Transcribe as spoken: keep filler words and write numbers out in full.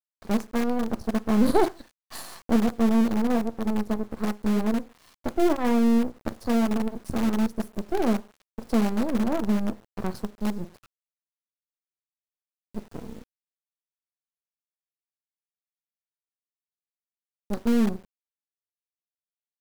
Terus kalau untuk suruhannya lagi pengen ini lagi pengen mencari perhatian, tapi yang percaya banget sama mistis itu ya percayanya dia ada rasuknya gitu. Gitu. Mm-hmm.